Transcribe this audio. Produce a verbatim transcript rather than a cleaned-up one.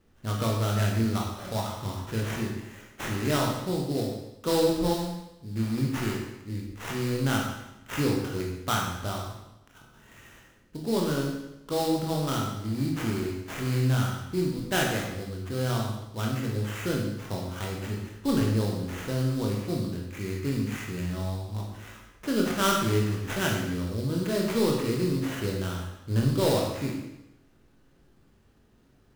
要告诉大家一句老话啊，就是只要透过沟通、理解与接纳，就可以办到。不过呢，沟通啊、理解、接纳，并不代表我们就要完全的顺从孩子，不能有我们身为父母的决定权哦。这个差别只在于哦，我们在做决定前啊，能够啊去